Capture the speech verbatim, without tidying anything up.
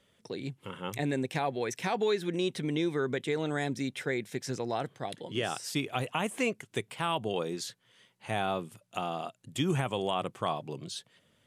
Uh-huh. And then the Cowboys. Cowboys would need to maneuver, but Jalen Ramsey trade fixes a lot of problems. Yeah. See, I, I think the Cowboys have uh, do have a lot of problems.